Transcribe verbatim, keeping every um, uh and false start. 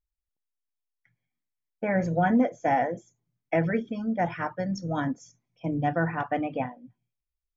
There is one that says, everything that happens once can never happen again.